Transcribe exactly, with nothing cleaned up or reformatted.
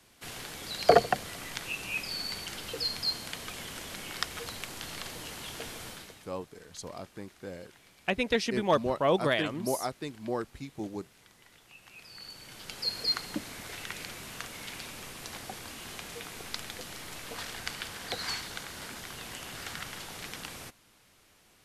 Go there. So I think that I think there should be more, more programs. I think more, I think more people would.